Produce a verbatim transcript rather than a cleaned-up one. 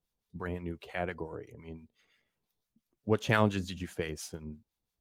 brand new category. I mean, what challenges did you face, and